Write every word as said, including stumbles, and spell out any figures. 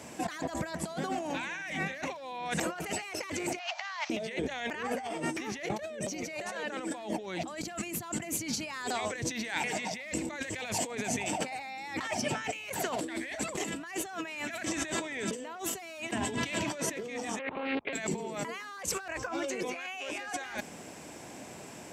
Nada pra todo mundo. Ah, enterrou. Você conhece a D J Dani? D J Dani. Prazer. D J Dani. D J Dani. Tá no palco hoje. Hoje eu vim só prestigiar. Só prestigiar. É D J que faz aquelas coisas assim. É, acho nisso. Tá vendo? Mais ou menos. O que ela quis dizer com isso? Não sei. O que que você quis dizer com isso? Ela é boa. Ela é ótima pra como D J. Como é que você sabe?